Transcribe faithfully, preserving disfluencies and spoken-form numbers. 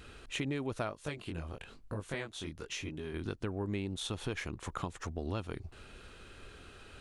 She knew without thinking of it, or fancied that she knew, that there were means sufficient for comfortable living.